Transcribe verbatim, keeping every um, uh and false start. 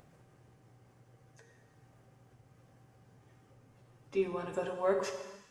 Do you want to go to work?